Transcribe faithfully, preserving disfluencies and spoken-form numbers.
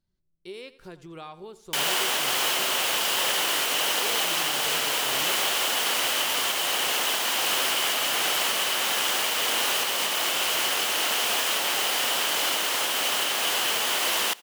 एह् खजुराहो